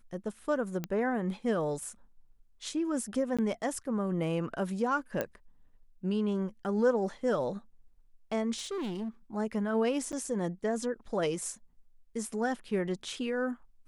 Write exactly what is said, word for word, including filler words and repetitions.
at the foot of the barren hills, she was given the Eskimo name of Yakuk, meaning a little hill, and she, like an oasis in a desert place, is left here to cheer,